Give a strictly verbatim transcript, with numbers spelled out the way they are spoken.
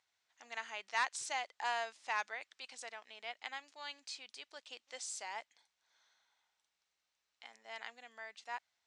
I'm going to hide that set of fabric because I don't need it, and I'm going to duplicate this set, and then I'm going to merge that.